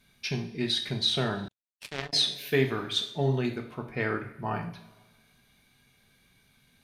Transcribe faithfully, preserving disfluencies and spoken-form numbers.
is concerned. Chance favors only the prepared mind.